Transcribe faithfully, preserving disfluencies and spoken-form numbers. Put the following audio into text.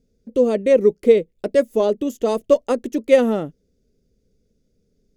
ਤੁਹਾਡੇ ਰੁੱਖੇ ਅਤੇ ਫਾਲਤੂ ਸਟਾਫ਼ ਤੋਂ ਅੱਕ ਚੁੱਕਿਆ ਹਾਂ।